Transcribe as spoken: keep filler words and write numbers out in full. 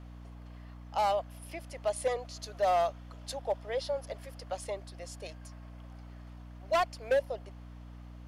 uh, fifty percent to the two corporations and fifty percent to the state. What method did